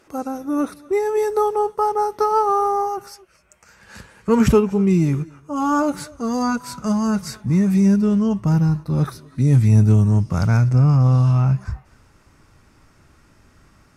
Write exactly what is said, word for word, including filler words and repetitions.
Paradoxo, bem-vindo no Paradoxo. Vamos todos comigo. Ox, ox, ox, bem-vindo no Paradoxo, bem-vindo no Paradoxo.